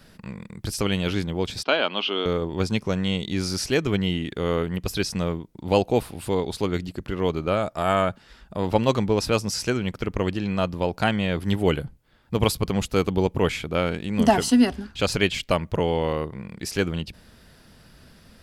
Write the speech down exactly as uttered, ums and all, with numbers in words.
представление о жизни волчьей стаи, оно же возникло не из исследований э, непосредственно волков в условиях дикой природы, да, а во многом было связано с исследованиями, которые проводили над волками в неволе. Ну, просто потому что это было проще, да. И, ну, да, все верно. Сейчас речь там про исследования типа